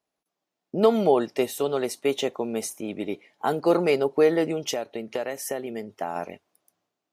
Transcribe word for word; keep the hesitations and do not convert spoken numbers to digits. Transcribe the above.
Non molte sono le specie commestibili, ancor meno quelle di un certo interesse alimentare.